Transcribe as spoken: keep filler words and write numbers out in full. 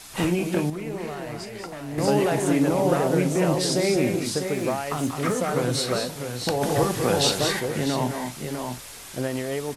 We need to realize and know, like we know that we've been saved on purpose, for purpose, you know, you know, and then you're able to